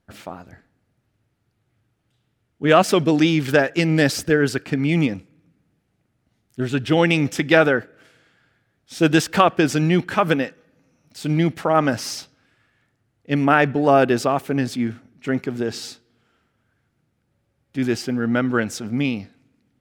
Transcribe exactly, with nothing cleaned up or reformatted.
our Father. We also believe that in this there is a communion. There's a joining together. So this cup is a new covenant. It's a new promise. In my blood, as often as you drink of this, do this in remembrance of me.